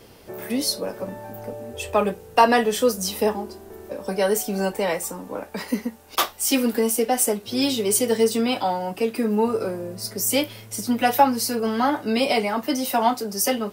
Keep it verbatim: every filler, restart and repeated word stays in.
plus, voilà, comme, comme je parle de pas mal de choses différentes. Euh, regardez ce qui vous intéresse, hein, voilà. Si vous ne connaissez pas Sellpy, je vais essayer de résumer en quelques mots euh, ce que c'est. C'est une plateforme de seconde main, mais elle est un peu différente de celle dont